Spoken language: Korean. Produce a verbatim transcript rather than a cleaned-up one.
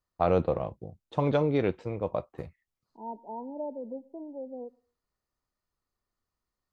다르더라고. 청정기를 튼 것 같아. 아, 아무래도 높은 곳에